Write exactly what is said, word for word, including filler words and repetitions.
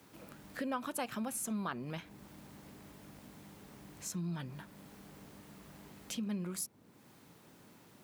คือน้องเข้าใจคำว่าสมันไหมสมันนะที่มันรู้